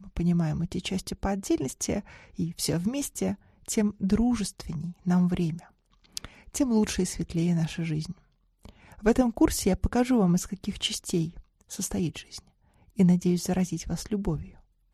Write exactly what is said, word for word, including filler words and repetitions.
мы понимаем эти части по отдельности и все вместе, тем дружественней нам время, тем лучше и светлее наша жизнь. В этом курсе я покажу вам, из каких частей состоит жизнь, и надеюсь заразить вас любовью.